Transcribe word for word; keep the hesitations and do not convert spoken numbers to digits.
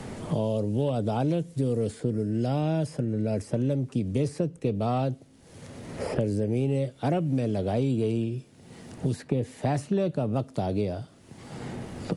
और वो अदालत जो रसूलुल्लाह सल्लल्लाहु अलैहि वसल्लम की बेइज्जत के बाद सरज़मीन अरब में लगाई गई, उसके फ़ैसले का वक्त आ गया तो